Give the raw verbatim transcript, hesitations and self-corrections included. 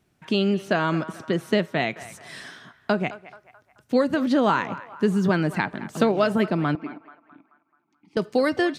some specifics. Okay. fourth of July. This is when this happened. So it was like a month. So fourth of